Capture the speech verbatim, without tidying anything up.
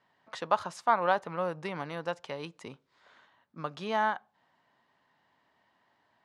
כשבא חשפן, אולי אתם לא יודעים, אני יודעת כי הייתי, מגיע